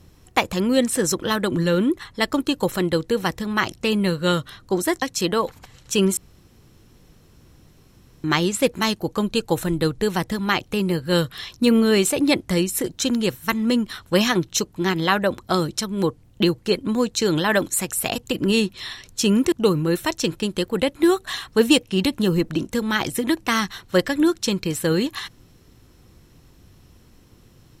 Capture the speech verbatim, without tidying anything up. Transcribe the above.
Tại Thái Nguyên, sử dụng lao động lớn là Công ty Cổ phần Đầu tư và Thương mại tê en giê cũng rất các chế độ chính máy dệt may của Công ty Cổ phần Đầu tư và Thương mại tê en giê, nhiều người sẽ nhận thấy sự chuyên nghiệp văn minh với hàng chục ngàn lao động ở trong một điều kiện môi trường lao động sạch sẽ, tiện nghi, chính thức đổi mới phát triển kinh tế của đất nước với việc ký được nhiều hiệp định thương mại giữa nước ta với các nước trên thế giới.